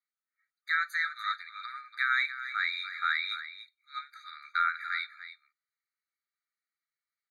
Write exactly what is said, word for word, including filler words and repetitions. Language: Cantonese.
家姐話點解係係唔同，但係